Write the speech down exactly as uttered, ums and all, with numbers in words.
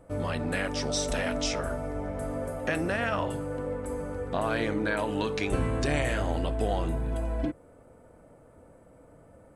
my natural stature. And now, I am now looking down upon